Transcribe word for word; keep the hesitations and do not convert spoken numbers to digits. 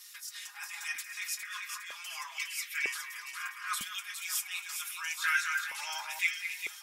I think that it takes care of more when you finish the film. As we look at these things, the franchise overall, I think